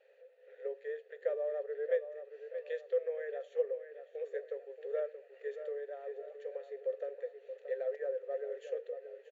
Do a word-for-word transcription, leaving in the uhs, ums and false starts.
Lo que he explicado ahora brevemente, que esto no era solo un centro cultural, que esto era algo mucho más importante en la vida del barrio del Soto.